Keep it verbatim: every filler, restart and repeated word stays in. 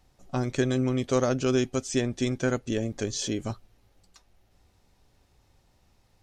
Anche nel monitoraggio dei pazienti in terapia intensiva.